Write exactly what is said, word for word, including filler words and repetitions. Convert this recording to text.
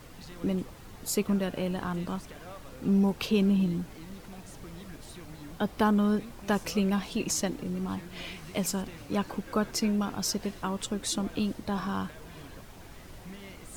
men sekundært alle andre, må kende hende. Og der er noget, der klinger helt sandt ind i mig. Altså, jeg kunne godt tænke mig at sætte et aftryk som en, der har